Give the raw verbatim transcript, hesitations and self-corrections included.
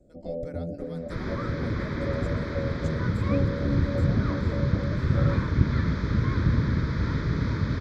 Opera novantanove.